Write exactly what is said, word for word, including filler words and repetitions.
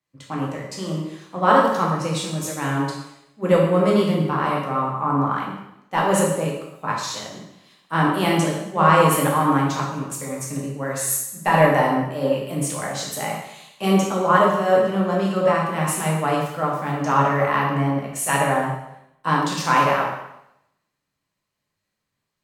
In twenty thirteen, a lot of the conversation was around, would a woman even buy a bra online? That was a big question. Um, and like, why is an online shopping experience going to be worse, better than a in-store, I should say? And a lot of the, you know, let me go back and ask my wife, girlfriend, daughter, admin, et cetera, um, to try it out.